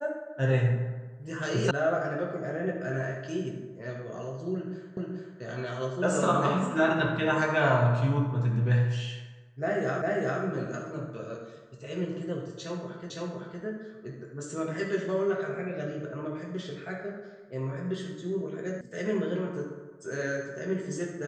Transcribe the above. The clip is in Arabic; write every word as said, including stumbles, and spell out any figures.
ارانب. دي حقيقة. لا لا، انا باكل ارانب انا اكيل يعني على طول. يعني على طول بس لو انا بحس معايا. الارنب كده حاجه كيوت ما تتذبحش. لا يا عم، لا يا عم، الارنب آه، بتتعمل كده وتتشوح كده، تشوح كده. وت- بس ما بحبش بقى، اقول لك على حاجه غريبه، انا ما بحبش الحاجه، يعني ما بحبش الطيور والحاجات دي تتعمل من غير ما تت... آه، تتعمل في زبده.